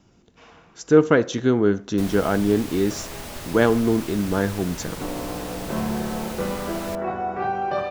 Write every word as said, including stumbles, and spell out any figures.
Stir Fried Chicken with Ginger Onions IS Well known in My Hometown